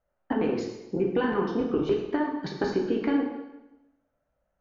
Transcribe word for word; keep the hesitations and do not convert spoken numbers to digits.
A més, ni plànols ni projecte especifiquen